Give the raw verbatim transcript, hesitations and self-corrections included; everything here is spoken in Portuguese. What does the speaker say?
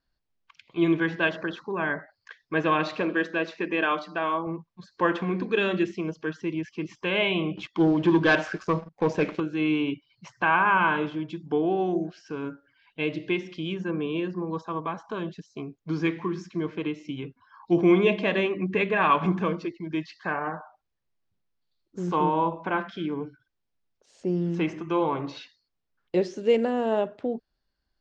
em universidade particular. Mas eu acho que a Universidade Federal te dá um, um suporte muito grande, assim, nas parcerias que eles têm, tipo, de lugares que você consegue fazer estágio, de bolsa, é, de pesquisa mesmo. Eu gostava bastante, assim, dos recursos que me oferecia. O ruim é que era integral, então eu tinha que me dedicar Uhum. só para aquilo. Você Sim. estudou onde? Eu estudei na P U C,